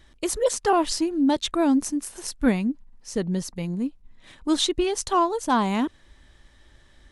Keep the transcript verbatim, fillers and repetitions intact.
"Is Miss Darcy much grown since the spring?" said Miss Bingley. "Will she be as tall as I am?"